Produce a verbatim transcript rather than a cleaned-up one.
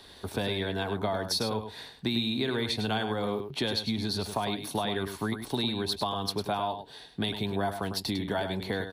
or failure in that regard. So the iteration that I wrote just uses a fight, flight, or free, flee response without making reference to driving character